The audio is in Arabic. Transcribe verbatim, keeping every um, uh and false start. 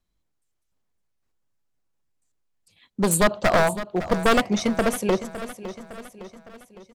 بالظبط اه، وخد بالك مش انت بس اللي